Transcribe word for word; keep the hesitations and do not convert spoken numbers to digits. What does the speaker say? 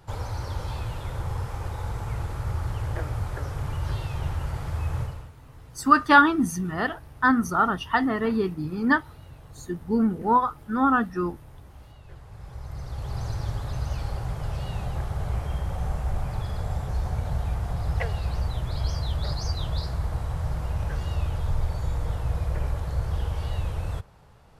S wakka i nezmer ad nẓer acḥal ara yalin seg umuɣ n uraǧu.